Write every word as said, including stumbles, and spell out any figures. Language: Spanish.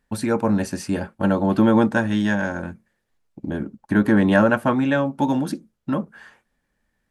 música por necesidad. Bueno, como tú me cuentas, ella me- creo que venía de una familia un poco música, ¿no?